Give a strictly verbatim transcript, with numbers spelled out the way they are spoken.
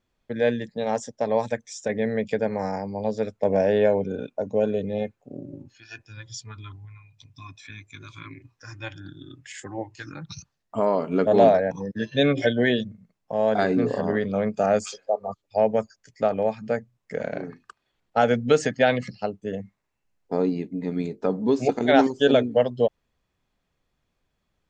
بالليل الاتنين عايز تطلع لوحدك تستجم كده مع المناظر الطبيعية والأجواء اللي هناك، وفي حتة هناك اسمها اللاجونة ممكن تقعد فيها كده فاهم، تحضر الشروق كده. اه، اللاجونة. فلا يعني الاتنين حلوين. اه الاتنين ايوه، اه. حلوين لو انت عايز تطلع مع صحابك تطلع لوحدك، آه، مم. هتتبسط يعني في الحالتين. طيب، جميل. طب بص، ممكن خلينا احكي لك مثلا. برضو